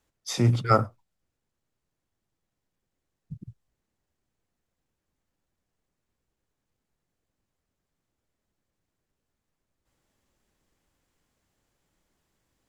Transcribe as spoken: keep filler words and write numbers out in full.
Sì, chiaro.